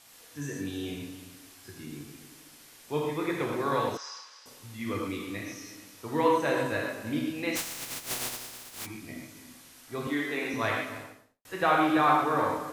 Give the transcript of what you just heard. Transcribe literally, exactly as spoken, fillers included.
What does it mean to be? Well, if you look at the world's view of meekness, the world says that meekness is weakness. You'll hear things like, the dog-eat-dog world.